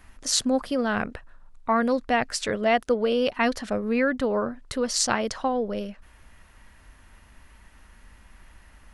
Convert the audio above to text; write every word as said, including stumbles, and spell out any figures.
the smoky lamp, Arnold Baxter led the way out of a rear door to a side hallway.